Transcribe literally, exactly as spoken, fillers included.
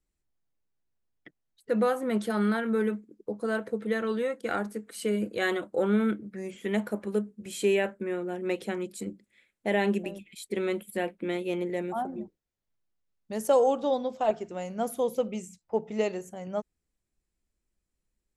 İşte bazı mekanlar böyle o kadar popüler oluyor ki artık şey yani onun büyüsüne kapılıp bir şey yapmıyorlar mekan için. Herhangi bir Evet. geliştirme, düzeltme, yenileme falan. Aynen. Mesela orada onu fark ettim. Hani nasıl olsa biz popüleriz. Hani